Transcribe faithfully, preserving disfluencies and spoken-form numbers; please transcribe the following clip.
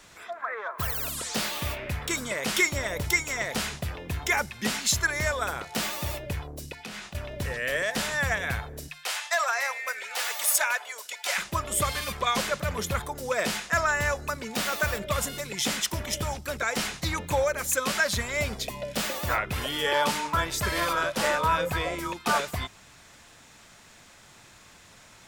Quem é? Quem é? Quem é? Gabi Estrela. É. Ela é uma menina que sabe o que quer. Quando sobe no palco é pra mostrar como é. Ela é uma menina talentosa, inteligente. Conquistou o Cantaí e o coração da gente. Gabi é uma estrela, ela veio pra ficar.